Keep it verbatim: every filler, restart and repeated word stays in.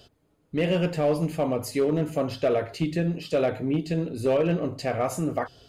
Mehrere tausend Formationen von Stalaktiten, Stalagmiten, Säulen und Terrassen wachsen